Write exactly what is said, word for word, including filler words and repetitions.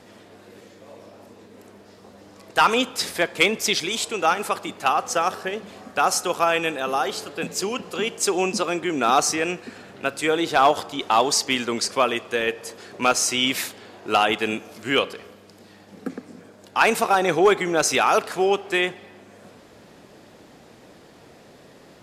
Damit verkennt sie schlicht und einfach die Tatsache, dass durch einen erleichterten Zutritt zu unseren Gymnasien natürlich auch die Ausbildungsqualität massiv leiden würde. Einfach eine hohe Gymnasialquote